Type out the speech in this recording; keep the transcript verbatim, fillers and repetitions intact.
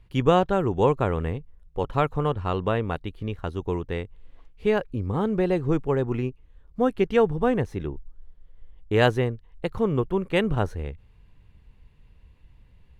কিবা এটা ৰুবৰ কাৰণে পথাৰখনত হাল বাই মাটিখিনি সাজু কৰোঁতে সেয়া ইমান বেলেগ হৈ পৰে বুলি মই কেতিয়াও ভবাই নাছিলোঁ। এয়া যেন এখন নতুন কেনভাছহে!